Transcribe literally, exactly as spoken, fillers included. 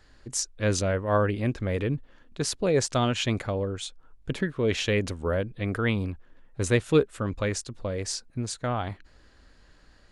It's, as I've already intimated, display astonishing colors, particularly shades of red and green, as they flit from place to place in the sky.